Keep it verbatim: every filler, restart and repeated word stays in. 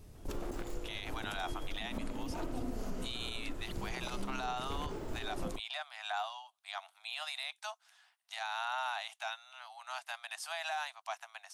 que es, bueno, la familia de mi esposa. Y después el otro lado de la familia, el lado, digamos, mío directo, ya están, uno está en Venezuela, mi papá está en Venezuela.